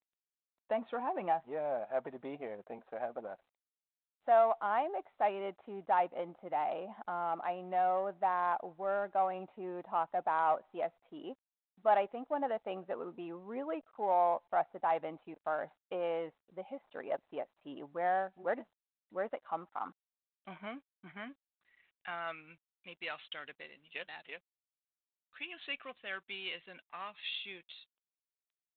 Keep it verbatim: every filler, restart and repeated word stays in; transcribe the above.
Thanks for having us. Yeah, happy to be here. Thanks for having us. So I'm excited to dive in today. Um, I know that we're going to talk about C S T, but I think one of the things that would be really cool for us to dive into first is the history of C S T. Where where does where does it come from? Mhm. Mhm. Um, maybe I'll start a bit and you can add. Craniosacral therapy is an offshoot